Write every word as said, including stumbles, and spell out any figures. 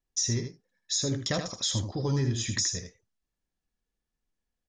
seuls quatre sont couronnés de succès.